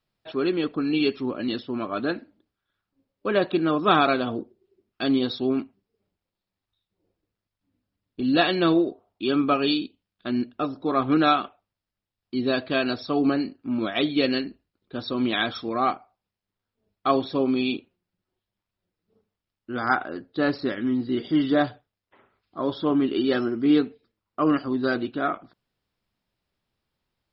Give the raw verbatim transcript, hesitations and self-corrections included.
ولم يكن نيته أن يصوم غدا، ولكنه ظهر له أن يصوم، إلا أنه ينبغي أن أذكر هنا إذا كان صوما معينا كصوم عاشوراء أو صوم التاسع من ذي حجة أو صوم الأيام البيض أو نحو ذلك،